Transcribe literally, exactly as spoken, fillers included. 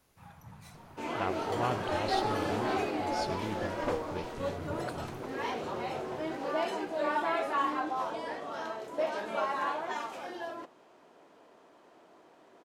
La voix doit se rendre à celui d'un propriétaire local.